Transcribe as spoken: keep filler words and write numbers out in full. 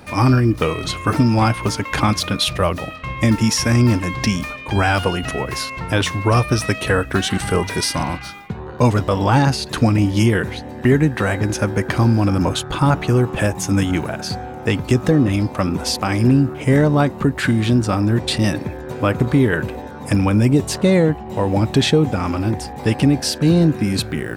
honoring those for whom life was a constant struggle, and he sang in a deep, gravelly voice, as rough as the characters who filled his songs. Over the last twenty years, bearded dragons have become one of the most popular pets in the U S. They get their name from the spiny, hair-like protrusions on their chin, like a beard, and when they get scared or want to show dominance, they can expand these beards